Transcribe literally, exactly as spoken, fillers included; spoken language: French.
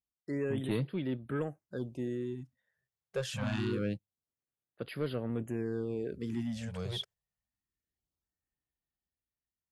Et euh, okay. il est surtout, il est blanc avec des taches. Ouais, ouais. Enfin, tu vois, genre en mode, euh... mais il est, je le ouais, trouvais